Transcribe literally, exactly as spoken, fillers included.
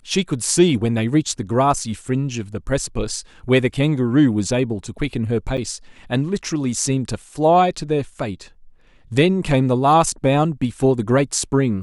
She could see when they reached the grassy fringe of the precipice, where the kangaroo was able to quicken her pace and literally seemed to fly to their fate. Then came the last bound before the great spring,